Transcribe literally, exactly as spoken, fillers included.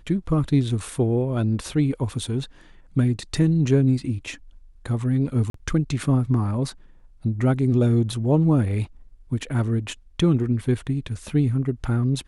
Two parties of four and three officers made ten journeys each, covering over twenty-five miles and dragging loads one way which averaged two hundred fifty to three hundred pounds